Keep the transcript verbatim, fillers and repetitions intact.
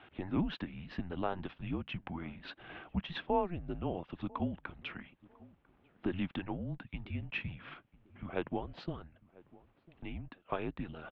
In those days, in the land of the Ojibways, which is far in the north of the Cold Country, there lived an old Indian chief who had one son named Iadilla.